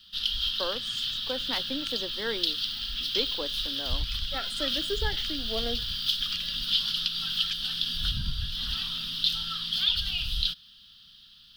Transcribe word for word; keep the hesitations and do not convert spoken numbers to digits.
first question. I think this is a very big question, though. Yeah, so this is actually one of...